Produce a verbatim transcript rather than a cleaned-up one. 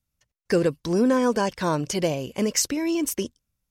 Go to Blue Nile dot com today and experience the